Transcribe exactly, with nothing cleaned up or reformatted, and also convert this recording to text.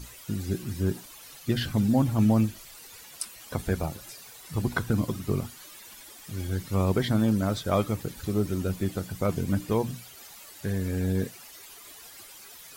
זה, זה, יש המון המון קפה בארץ, תרבות קפה מאוד גדולה. וכבר הרבה שנים מאז שהארקאפ התחילו את זה, לדעתי את הקפה באמת טוב.